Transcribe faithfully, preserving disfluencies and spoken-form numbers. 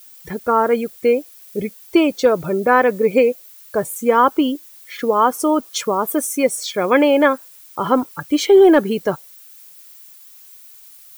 अन्धकारयुक्ते रिक्ते च भण्डारगृहे कस्यापि श्वासोच्छ्वासस्य श्रवणेन अहम् अतिशयेन भीतः।